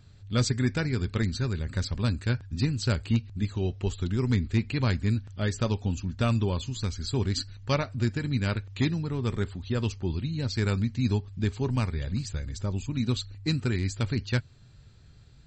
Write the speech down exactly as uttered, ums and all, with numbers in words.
La secretaria de prensa de la Casa Blanca, Jen Psaki, dijo posteriormente que Biden ha estado consultando a sus asesores para determinar qué número de refugiados podría ser admitido de forma realista en Estados Unidos entre esta fecha